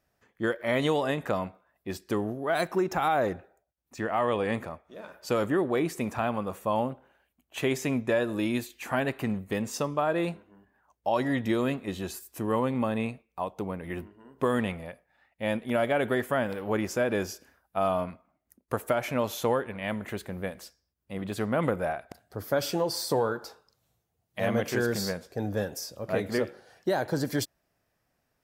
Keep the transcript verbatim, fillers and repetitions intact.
Your annual income is directly tied to your hourly income. Yeah. So if you're wasting time on the phone, chasing dead leads, trying to convince somebody, mm-hmm. all you're doing is just throwing money out the window. You're just mm-hmm. burning it. And, you know, I got a great friend. What he said is, um, professionals sort and amateurs convince. Maybe just remember that. Professionals sort, amateurs, amateurs convince. convince. Okay. Like, so, yeah, because if you're